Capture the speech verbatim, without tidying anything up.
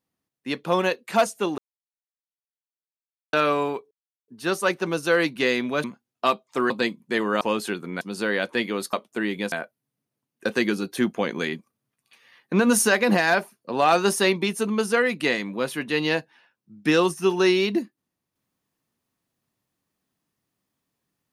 The opponent cuts the lead. So, just like the Missouri game, was up three. I think they were up closer than that. Missouri, I think it was up three against that. I think it was a two-point lead. And then the second half, a lot of the same beats of the Missouri game. West Virginia builds the lead.